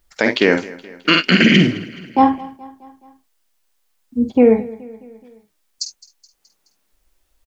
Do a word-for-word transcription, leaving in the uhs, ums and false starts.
Thank you. Yeah. Thank you.